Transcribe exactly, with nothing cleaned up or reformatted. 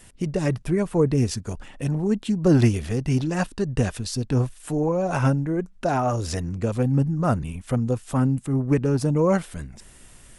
He died three or four days ago, and would you believe it, he left a deficit of four hundred thousand government money from the Fund for Widows and Orphans.